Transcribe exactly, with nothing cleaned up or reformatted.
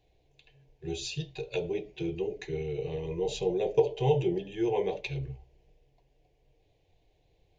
Le site abrite donc un ensemble important de milieux remarquables.